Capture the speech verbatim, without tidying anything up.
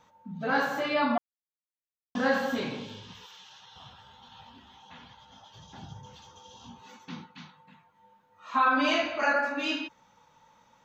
दृश्य या दृश्य हमें पृथ्वी